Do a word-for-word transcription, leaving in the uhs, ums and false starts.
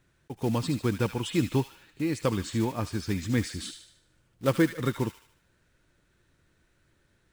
coma cincuenta por ciento que estableció hace seis meses. La Fed recortó